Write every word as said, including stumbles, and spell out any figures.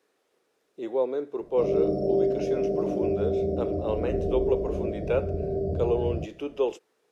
Igualment proposa ubicacions profundes amb almenys doble profunditat que la longitud dels